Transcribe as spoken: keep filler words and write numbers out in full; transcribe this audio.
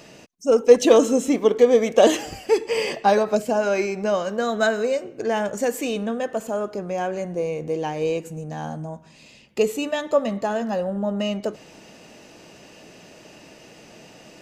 Sospechoso, sí, ¿por qué me evitan? Algo ha pasado y no, no, más bien, la, o sea, sí, no me ha pasado que me hablen de, de la ex ni nada, no. Que sí me han comentado en algún momento